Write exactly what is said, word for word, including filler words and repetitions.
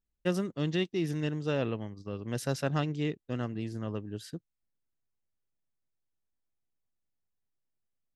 Yazın öncelikle izinlerimizi ayarlamamız lazım. Mesela sen hangi dönemde izin alabilirsin?